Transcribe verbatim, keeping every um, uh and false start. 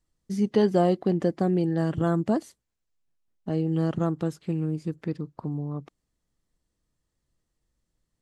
Si te has dado de cuenta también las rampas, hay unas rampas que uno dice, pero ¿cómo va?